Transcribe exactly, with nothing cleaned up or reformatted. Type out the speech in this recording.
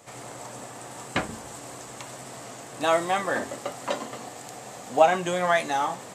Now remember, what I'm doing right now